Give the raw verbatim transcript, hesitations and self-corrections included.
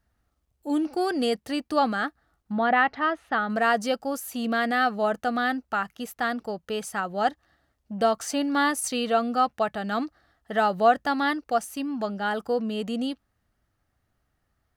उनको नेतृत्वमा, मराठा साम्राज्यको सिमाना वर्तमान पाकिस्तानको पेसावर, दक्षिणमा श्रीरङ्गपट्टनम र वर्तमान पश्चिम बङ्गालको मेदिनीपट्टमसम्म विस्तारित थियो।